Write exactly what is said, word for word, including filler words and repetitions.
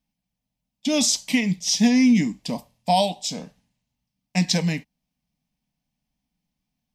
just continue to falter and to make